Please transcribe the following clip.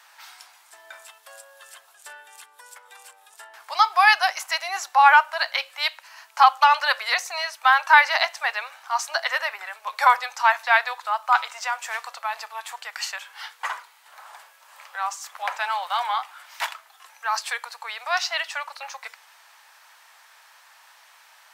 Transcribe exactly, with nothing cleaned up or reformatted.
Buna bu arada istediğiniz baharatları ekleyip tatlandırabilirsiniz. Ben tercih etmedim. Aslında edebilirim. Bu gördüğüm tariflerde yoktu. Hatta edeceğim, çörek otu bence buna çok yakışır. Biraz spontane oldu ama biraz çörek otu koyayım. Böyle şeylere çörek otunu çok yakışır.